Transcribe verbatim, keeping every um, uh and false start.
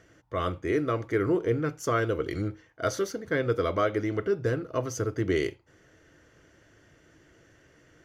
ප්‍රාන්තයේ නම් කෙරෙනු එන්නත් සායනවලින් ඇස්ට්‍රසෙනිකා එන්නත ලබා ගැනීමට දැන් අවසර තිබේ.